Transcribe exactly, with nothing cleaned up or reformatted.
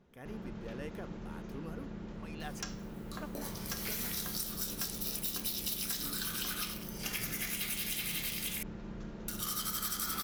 सरकारी विद्यालयका बाथरुमहरू मैला छन्।